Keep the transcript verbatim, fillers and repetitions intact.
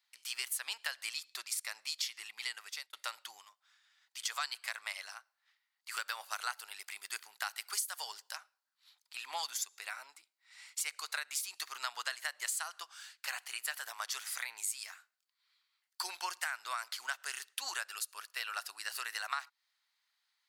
Diversamente al delitto di Scandicci del millenovecentottantuno, di Giovanni e Carmela, di cui abbiamo parlato nelle prime due puntate, questa volta il modus operandi si è contraddistinto per una modalità di assalto caratterizzata da maggior frenesia, comportando anche un'apertura dello sportello lato guidatore della macchina